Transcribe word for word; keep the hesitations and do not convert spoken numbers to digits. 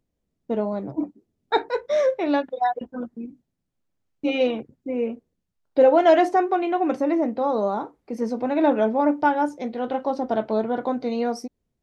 pero bueno, es lo que hay. Sofi. Sí, sí. Pero bueno, ahora están poniendo comerciales en todo, ¿ah? Que se supone que las plataformas pagas, entre otras cosas, para poder ver contenido así.